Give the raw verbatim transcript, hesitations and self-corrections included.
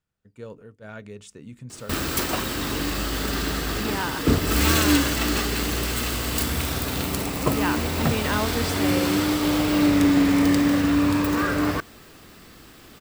guilt or baggage that you can start. Yeah. Um, yeah. I mean, I'll just say